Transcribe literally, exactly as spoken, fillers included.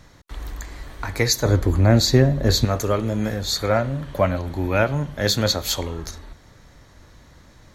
Aquesta repugnància és naturalment més gran quan el govern és més absolut.